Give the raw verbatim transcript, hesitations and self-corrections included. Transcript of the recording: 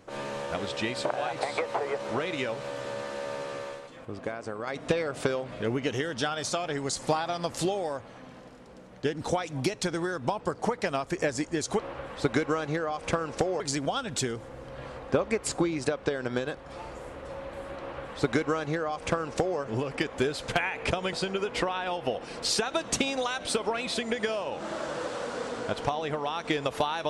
That was Jason White's radio. Those guys are right there, Phil. Yeah, we could hear Johnny Sauter. He was flat on the floor. Didn't quite get to the rear bumper quick enough as he is quick. It's a good run here off turn four. Because he wanted to. They'll get squeezed up there in a minute. It's a good run here off turn four. Look at this pack coming into the tri-oval. seventeen laps of racing to go. That's Paulie Haraka in the five.